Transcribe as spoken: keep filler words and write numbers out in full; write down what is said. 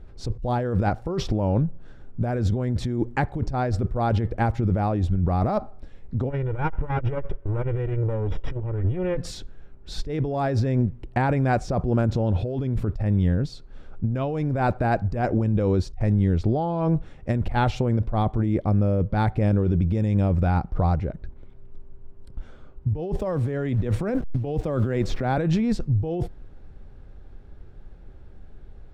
supplier of that first loan that is going to equitize the project after the value's been brought up. Going into that project, renovating those two hundred units, stabilizing, adding that supplemental and holding for ten years, knowing that that debt window is ten years long, and cash flowing the property on the back end or the beginning of that project. Both are very different. Both are great strategies. Both